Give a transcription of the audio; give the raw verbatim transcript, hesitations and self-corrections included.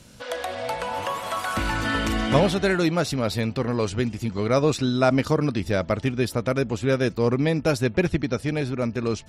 Vamos a tener hoy máximas en torno a los veinticinco grados. La mejor noticia, a partir de esta tarde, posibilidad de tormentas, de precipitaciones durante los